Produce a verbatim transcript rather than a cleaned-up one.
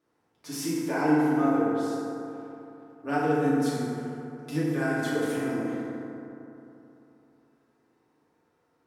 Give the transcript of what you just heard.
to seek value from others rather than to give value to our family.